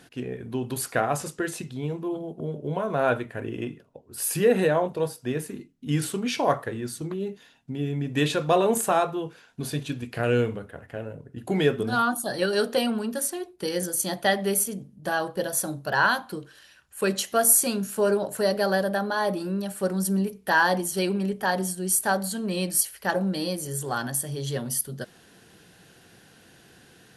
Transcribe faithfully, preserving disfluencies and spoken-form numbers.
que, do- dos caças perseguindo u- uma nave, cara. E se é real um troço desse, isso me choca, isso me, me, me deixa balançado no sentido de caramba, cara, caramba. E com medo, né? Nossa, eu, eu tenho muita certeza, assim, até desse da Operação Prato, foi tipo assim, foram, foi a galera da Marinha, foram os militares, veio militares dos Estados Unidos, que ficaram meses lá nessa região estudando.